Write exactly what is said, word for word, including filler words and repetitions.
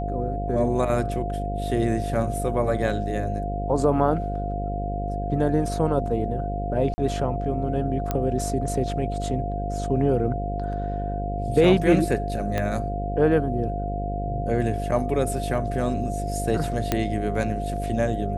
Böyle. Vallahi çok şeydi, şanslı bala geldi yani. O zaman finalin son adayını, belki de şampiyonluğun en büyük favorisini seçmek için sunuyorum. Şampiyonu Baby... seçeceğim ya. Öyle mi diyorum? Öyle. Şam burası şampiyon seçme şeyi gibi, benim için final gibi.